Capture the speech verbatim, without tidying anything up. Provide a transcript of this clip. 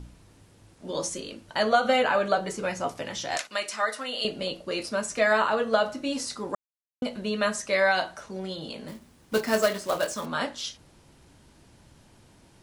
we'll see. I love it. I would love to see myself finish it. My Tower twenty-eight Make Waves mascara, I would love to be scrubbing the mascara clean because I just love it so much.